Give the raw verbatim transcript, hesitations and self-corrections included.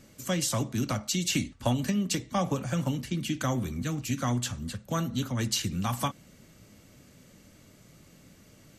揮手表達支持。旁聽席包括香港天主教榮休主教陳日君以及係前立法